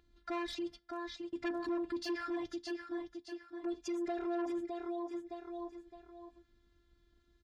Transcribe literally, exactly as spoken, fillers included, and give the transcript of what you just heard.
Кашлять, кашлять, и так громко чихайте, чихайте, чихайте. Будьте здоровы, здоровы, здоровы, здоровы.